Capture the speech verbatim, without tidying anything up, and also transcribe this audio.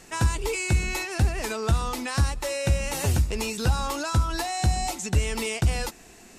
Night here and a long night there, and these long, long legs are damn near every